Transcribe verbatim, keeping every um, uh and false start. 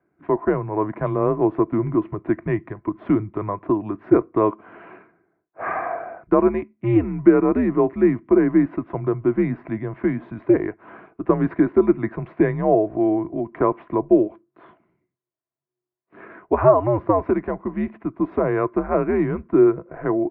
situationer där vi kan lära oss att umgås med tekniken på ett sunt och naturligt sätt. Där, där den är inbäddad i vårt liv på det viset som den bevisligen fysiskt är. Utan vi ska istället liksom stänga av och, och kapsla bort. Och här någonstans är det kanske viktigt att säga att det här är ju inte H